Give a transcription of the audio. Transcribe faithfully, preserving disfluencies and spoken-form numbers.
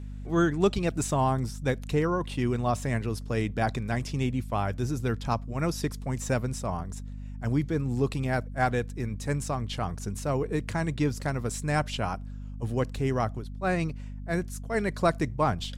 We're looking at the songs that K R O Q in Los Angeles played back in nineteen eighty-five. This is their top one oh six point seven songs, and we've been looking at, at it in ten-song chunks. And so it kind of gives kind of a snapshot of what K-Rock was playing, and it's quite an eclectic bunch.